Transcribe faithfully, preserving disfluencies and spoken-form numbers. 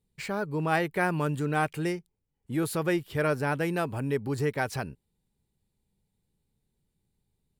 आशा गुमाएका मञ्जुनाथले यो सबै खेर जाँदैन भन्ने बुझेका छन्।